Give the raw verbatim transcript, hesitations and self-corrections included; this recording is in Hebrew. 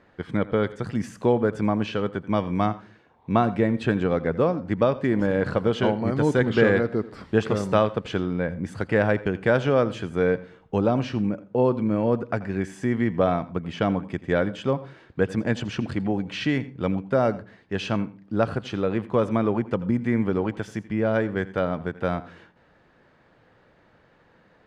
לפני הפרק, צריך לזכור בעצם מה משרת את מה ומה, מה ה-game changer הגדול. דיברתי עם חבר שמתעסק ב... יש לו סטארט-אפ של משחקי הייפר קאז'ואל, שזה עולם שהוא מאוד מאוד אגרסיבי בגישה המרקטיאלית שלו. בעצם אין שם שום חיבור רגשי למותג, יש שם לחץ של לריב כל הזמן, להוריד את הבידים ולהוריד את ה-סי פי איי ואת ה... ואת ה...